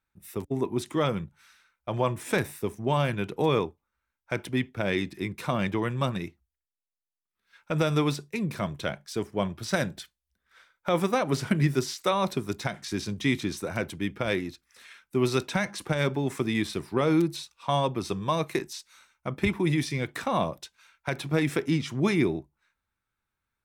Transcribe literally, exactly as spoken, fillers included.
of all that was grown, and one-fifth of wine and oil had to be paid in kind or in money. And then there was income tax of one percent. However, that was only the start of the taxes and duties that had to be paid. There was a tax payable for the use of roads, harbours and markets, and people using a cart had to pay for each wheel.